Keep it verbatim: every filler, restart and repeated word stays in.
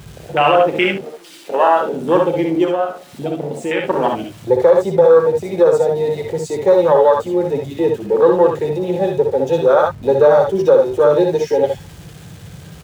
دعواتك زۆر بەگرنگیەوە لەم پرۆسەیە بڕوانن. لە کاتی بایۆمەتریک دازانیاری کەسیەکانی هاوڵاتی وەردەگیرێت و لەگەڵ مۆرکردنی هەر دە پەنجەدا لە داهاتووشدا دەتوانرێت لە شوێنە